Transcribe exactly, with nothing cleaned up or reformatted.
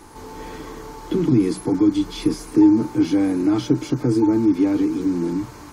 Trudno jest pogodzić się z tym, że nasze przekazywanie wiary innym